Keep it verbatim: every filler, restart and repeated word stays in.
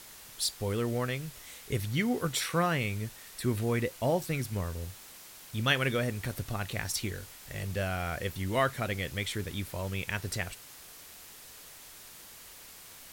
spoiler warning, if you are trying to avoid all things Marvel, you might want to go ahead and cut the podcast here. And uh, if you are cutting it, make sure that you follow me at the Taps.